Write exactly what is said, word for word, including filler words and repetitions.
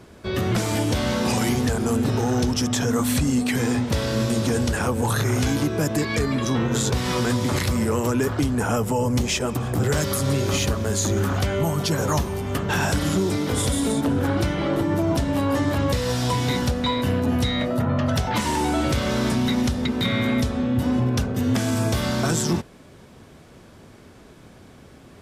پایین الان اوج ترافیکه، میگن هوا خیلی بده امروز. من بی خیال این هوا میشم، رد میشم از این ماجرا هر روز. از رو